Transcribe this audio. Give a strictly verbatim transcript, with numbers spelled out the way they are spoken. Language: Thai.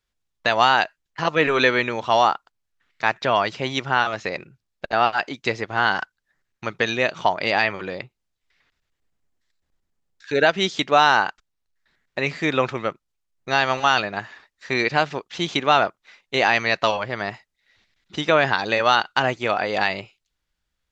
แต่ว่าถ้าไปดูเรเวนูเขาอะการ์ดจอแค่ยี่สิบห้าเปอร์เซ็นต์แต่ว่าอีกเจ็ดสิบห้ามันเป็นเรื่องของ เอ ไอ หมดเลยคือถ้าพี่คิดว่าอันนี้คือลงทุนแบบง่ายมากๆเลยนะคือถ้าพี่คิดว่าแบบ เอ ไอ มันจะโตใช่ไหมพี่ก็ไปหาเลยว่าอะไรเกี่ยวกับ เอ ไอ